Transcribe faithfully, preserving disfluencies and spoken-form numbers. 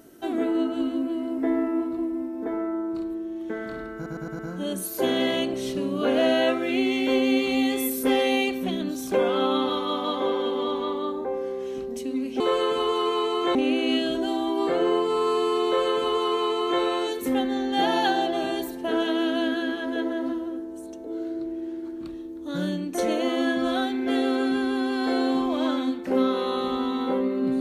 The sanctuary is safe and strong to heal the wounds from lovers past until